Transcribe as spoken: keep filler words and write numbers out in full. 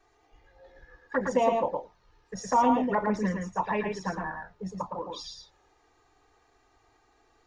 For example, the sign that represents the height of summer is the horse.